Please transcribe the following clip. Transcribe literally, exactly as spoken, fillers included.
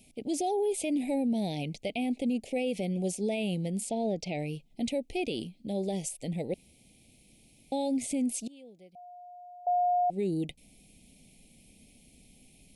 It was always in her mind that Anthony Craven was lame and solitary, and her pity no less than her long since yielded rude.